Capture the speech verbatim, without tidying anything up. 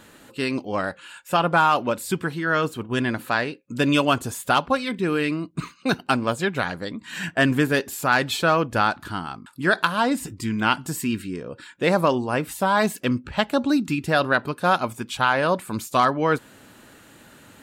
or thought about what superheroes would win in a fight, then you'll want to stop what you're doing, unless you're driving, and visit sideshow dot com. Your eyes do not deceive you. They have a life-size, impeccably detailed replica of the child from Star Wars